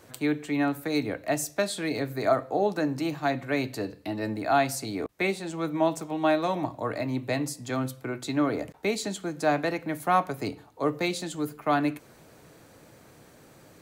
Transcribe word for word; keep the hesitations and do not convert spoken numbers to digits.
acute renal failure, especially if they are old and dehydrated and in the I C U. Patients with multiple myeloma or any Bence-Jones proteinuria. Patients with diabetic nephropathy or patients with chronic